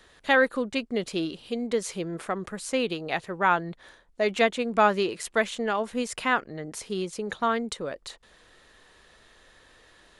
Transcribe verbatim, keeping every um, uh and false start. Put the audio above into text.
Clerical dignity hinders him from proceeding at a run, though judging by the expression of his countenance he is inclined to it.